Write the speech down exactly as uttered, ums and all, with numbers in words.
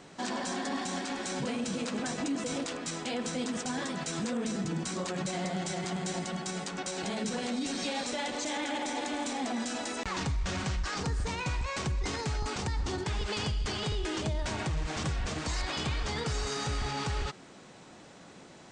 When you hear my music, everything's fine. You're in the mood for that. And when you get that chance, I will say it's new what you made me feel. I am new.